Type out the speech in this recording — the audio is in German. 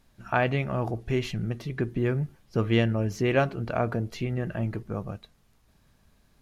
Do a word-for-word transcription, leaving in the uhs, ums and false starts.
In einigen europäischen Mittelgebirgen sowie in Neuseeland und Argentinien eingebürgert.